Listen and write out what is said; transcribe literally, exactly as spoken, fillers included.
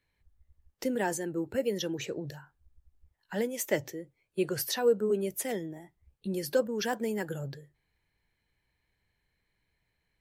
Tym razem był pewien, że mu się uda. Ale niestety jego strzały były niecelne i nie zdobył żadnej nagrody.